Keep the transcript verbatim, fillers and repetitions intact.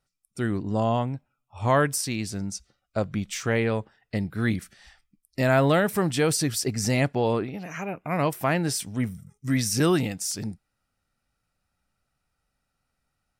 through long, hard seasons of betrayal and grief. And I learned from Joseph's example, you know, how to, I don't know, find this re- resilience and